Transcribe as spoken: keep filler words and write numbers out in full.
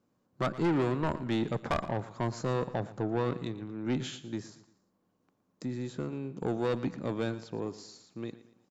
but it will not be a part of Council of the World in which this decision over big events was made.